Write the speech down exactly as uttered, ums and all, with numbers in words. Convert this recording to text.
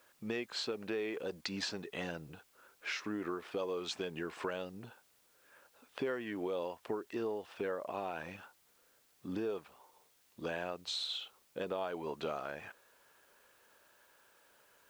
make someday a decent end, shrewder fellows than your friend. Fare you well, for ill fare I. Live, lads, and I will die.